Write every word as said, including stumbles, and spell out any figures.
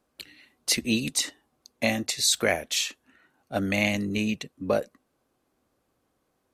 To eat and to scratch, a man need but